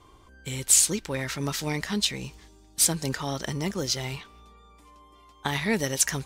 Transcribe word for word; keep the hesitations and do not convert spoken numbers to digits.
It's sleepwear from a foreign country, something called a negligee. I heard that it's comfortable